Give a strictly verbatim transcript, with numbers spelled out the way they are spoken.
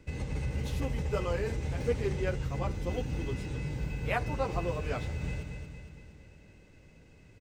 বিশ্ববিদ্যালয়ের ক্যাফেটেরিয়ার খাবার চমকপ্রদ ছিল, এতটা ভালো হবে আশা